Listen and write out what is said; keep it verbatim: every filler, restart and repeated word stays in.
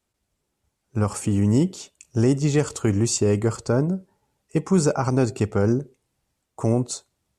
Leur fille unique, Lady Gertrude Lucia Egerton, épousa Arnold Keppel, comte.